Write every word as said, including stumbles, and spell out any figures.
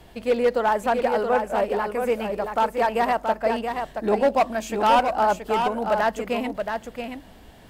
के लिए तो राजस्थान के अलवर इलाके से इन्हें गिरफ्तार किया गया है। अब तक कई लोगों को अपना शिकार ये दोनों बना चुके हैं बना चुके हैं